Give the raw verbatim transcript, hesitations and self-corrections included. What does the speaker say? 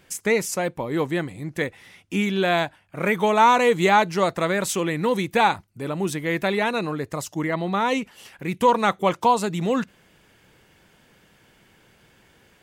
stessa e poi ovviamente il regolare viaggio attraverso le novità della musica italiana, non le trascuriamo mai, ritorna a qualcosa di molto